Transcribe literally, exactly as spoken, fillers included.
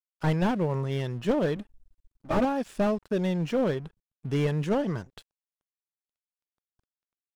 I not only enjoyed, but I felt and enjoyed the enjoyment.